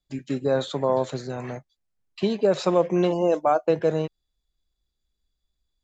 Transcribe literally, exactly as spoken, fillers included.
जी ठीक है, सुबह ऑफिस जाना है। ठीक है, सब अपने बातें करें।